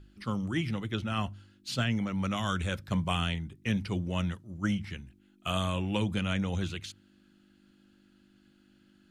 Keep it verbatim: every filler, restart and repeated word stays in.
term regional because now Sangamon and Menard have combined into one region. Uh, Logan, I know, has ex-